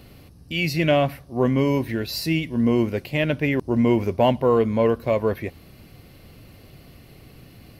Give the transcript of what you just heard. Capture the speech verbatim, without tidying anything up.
Easy enough. Remove your seat, remove the canopy, remove the bumper, the motor cover if you